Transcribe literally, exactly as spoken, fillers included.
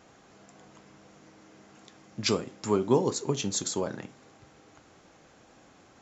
джой твой голос очень сексуальный